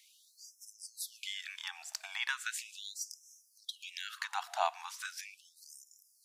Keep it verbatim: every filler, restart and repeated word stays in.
Die in ihrem Ledersessel saßen und darüber nachgedacht haben, was der Sinn war.